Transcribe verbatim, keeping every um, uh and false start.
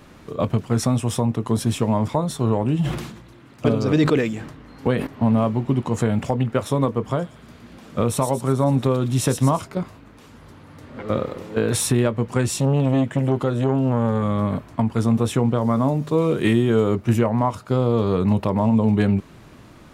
à peu près cent soixante concessions en France aujourd'hui. Ouais, euh, vous avez des collègues? Oui, on a beaucoup de enfin, trois mille personnes à peu près. Euh, ça représente dix-sept marques. Euh, c'est à peu près six mille véhicules d'occasion euh, en présentation permanente et euh, plusieurs marques, euh, notamment donc B M W.